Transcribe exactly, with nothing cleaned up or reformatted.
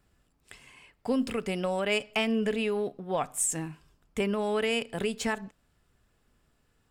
Controtenore Andrew Watts, tenore Richard